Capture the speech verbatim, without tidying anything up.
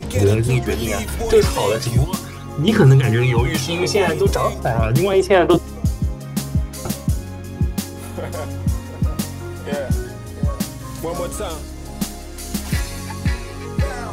你能自己决定啊。最好的情况，你可能感觉犹豫，是因为现在都涨反了，另外一现在都。yeah, yeah. One more time.